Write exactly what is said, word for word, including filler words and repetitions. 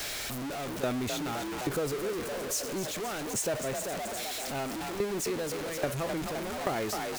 of the Mishnah, because it really goes each one step by step. Um, I even see it as a way of helping to memorize